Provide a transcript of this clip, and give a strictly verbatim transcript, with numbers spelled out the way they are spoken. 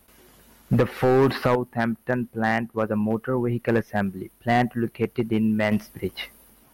The Ford Southampton plant was a motor vehicle assembly plant located in Mansbridge.